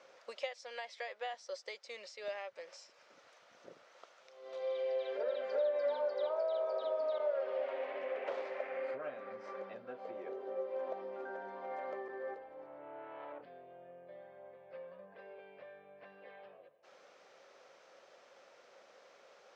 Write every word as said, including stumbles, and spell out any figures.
we catch some nice striped bass, so stay tuned to see what happens. Friends in the field.